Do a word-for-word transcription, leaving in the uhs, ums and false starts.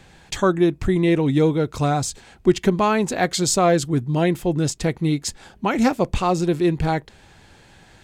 targeted prenatal yoga class, which combines exercise with mindfulness techniques, might have a positive impact.